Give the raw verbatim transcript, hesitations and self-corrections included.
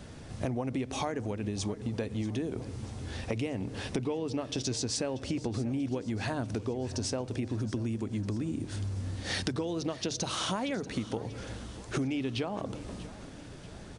and want to be a part of what it is what you, that you do. Again, the goal is not just to sell people who need what you have. The goal is to sell to people who believe what you believe. The goal is not just to hire people who need a job.